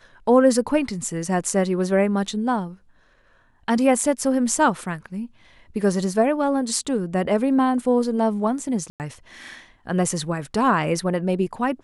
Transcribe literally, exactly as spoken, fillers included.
All his acquaintances had said he was very much in love, and he had said so himself frankly, because it is very well understood that every man falls in love once in his life, unless his wife dies, when it may be quite